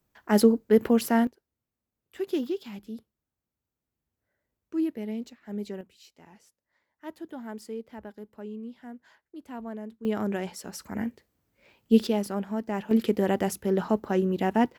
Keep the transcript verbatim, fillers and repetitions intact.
از او بپرسند تو گریه کردی؟ بوی برنج همه جا را پیچیده است. حتی دو همسایه طبقه پایینی هم می توانند بوی آن را احساس کنند. یکی از آنها در حالی که دارد از پله ها پایین می رود